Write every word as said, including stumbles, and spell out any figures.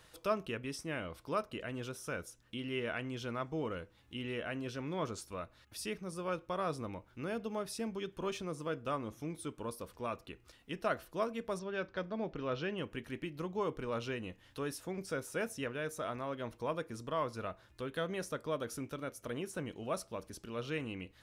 В танке, объясняю, вкладки, они же sets, или они же наборы, или они же множество. Все их называют по-разному, но я думаю, всем будет проще называть данную функцию просто вкладки. Итак, вкладки позволяют к одному приложению прикрепить другое приложение, то есть функция sets является аналогом вкладок из браузера, только вместо вкладок с интернет-страницами у вас вкладки с приложениями.